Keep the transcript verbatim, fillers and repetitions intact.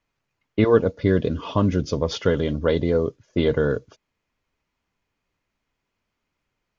Ewart appeared in hundreds of Australian radio, theatre,